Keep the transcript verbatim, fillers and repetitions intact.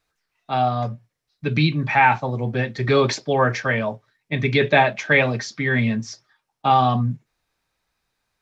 uh, the beaten path a little bit, to go explore a trail and to get that trail experience. Um,